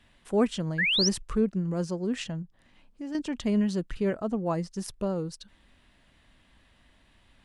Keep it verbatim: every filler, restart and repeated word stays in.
Fortunately for this prudent resolution, his entertainers appeared otherwise disposed.